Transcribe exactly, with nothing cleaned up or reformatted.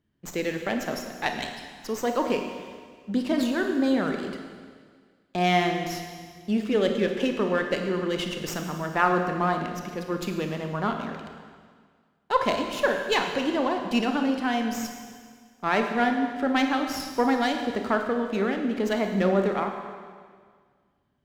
I stayed at a friend's house at night. So it's like, okay, because you're married and you feel like you have paperwork that your relationship is somehow more valid than mine is because we're two women and we're not married. Okay, sure, yeah, but you know what? Do you know how many times I've run from my house for my life with a car full of urine because I had no other option?